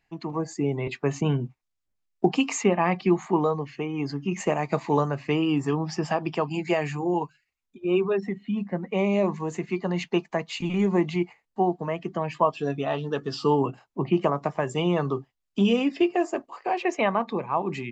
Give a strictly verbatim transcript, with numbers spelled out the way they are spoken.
muito você, né? Tipo assim, o que que será que o fulano fez? O que que será que a fulana fez? Ou você sabe que alguém viajou, e aí você fica, é, você fica na expectativa de, pô, como é que estão as fotos da viagem da pessoa? O que que ela tá fazendo? E aí fica essa, porque eu acho assim, é natural de